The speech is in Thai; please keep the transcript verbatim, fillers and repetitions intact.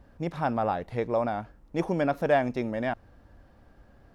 นี่ผ่านมาหลายเทคแล้วนะนี่คุณเป็นนักแสดงจริงไหมเนี่ย